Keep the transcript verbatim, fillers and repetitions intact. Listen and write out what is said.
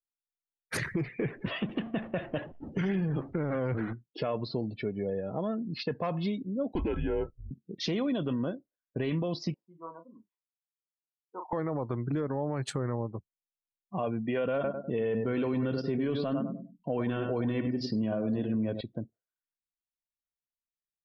Ay, kabus oldu çocuğa ya. Ama işte P U B G ne o kadar ya. Şeyi oynadın mı? Rainbow Six Siege oynadın mı? Yok oynamadım biliyorum ama hiç oynamadım. Abi bir ara e, böyle oyunları seviyorsan oyna oynayabilirsin ya, öneririm gerçekten.